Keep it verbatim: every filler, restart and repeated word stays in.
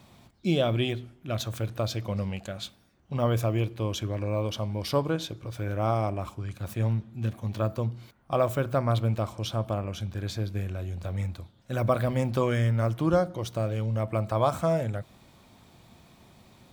y abrir las ofertas económicas. Una vez abiertos y valorados ambos sobres, se procederá a la adjudicación del contrato a la oferta más ventajosa para los intereses del ayuntamiento. El aparcamiento en altura consta de una planta baja en la